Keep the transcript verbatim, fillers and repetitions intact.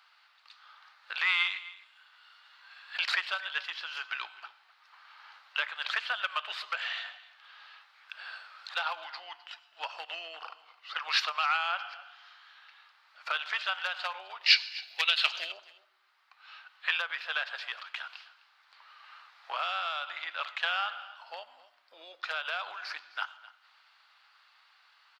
للفتن التي تنزل بالأمة، لكن الفتن لما تصبح لها وجود وحضور في المجتمعات فالفتن لا تروج ولا تقوم إلا بثلاثة أركان، وهذه الأركان هم وكلاء الفتنة.